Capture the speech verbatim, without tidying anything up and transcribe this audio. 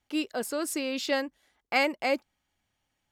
की association N H